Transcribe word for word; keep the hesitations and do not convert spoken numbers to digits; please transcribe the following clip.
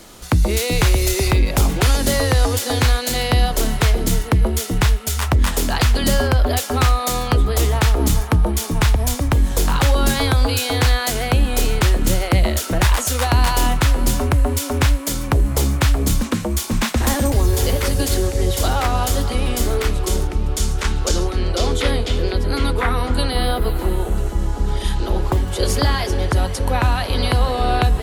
Yeah, I wanna do everything I never had, like the love that comes with life. I were empty and I hated that, but I survived. I don't want to get to go to a place where all the demons go, where the wind don't change and nothing on the ground can ever cool. No hope just lies and you start to cry in your